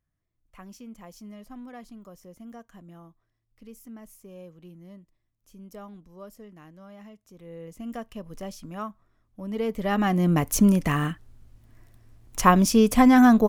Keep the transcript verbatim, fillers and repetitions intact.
당신 자신을 선물하신 것을 생각하며 크리스마스에 우리는 진정 무엇을 나누어야 할지를 생각해 보자시며 오늘의 드라마는 마칩니다. 잠시 찬양한 곡